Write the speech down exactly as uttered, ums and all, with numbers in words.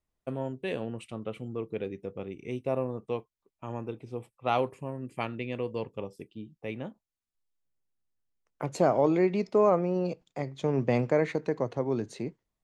অ্যামাউন্টে অনুষ্ঠানটা সুন্দর করে দিতে পারি। এই কারণে তো আমাদের কিছু ক্রাউড ফান্ডিং এরও দরকার আছে, কি তাই না? আচ্ছা, অলরেডি তো আমি একজন ব্যাংকারের সাথে কথা বলেছি।